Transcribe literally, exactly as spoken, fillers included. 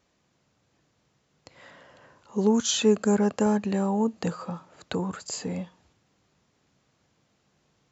лучшие города для отдыха в турции